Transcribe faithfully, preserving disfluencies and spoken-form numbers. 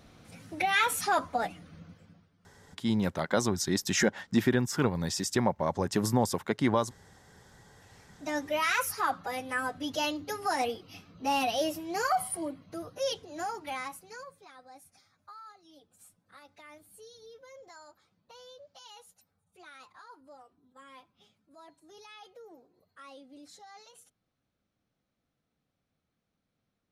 Grasshopper. Какие нет. Оказывается, есть еще дифференцированная система по оплате взносов. Какие вас... The grasshopper now began to worry. There is no food to eat, no grass, no flowers or leaves. I can't see even the tiniest fly or worm. Why? What will I do? I will surely...